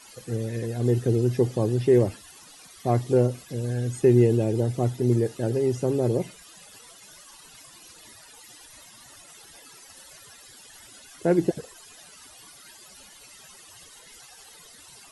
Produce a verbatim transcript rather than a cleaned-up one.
E, Amerika'da da çok fazla şey var. Farklı e, seviyelerden, farklı milletlerden insanlar var. Tabii tabii.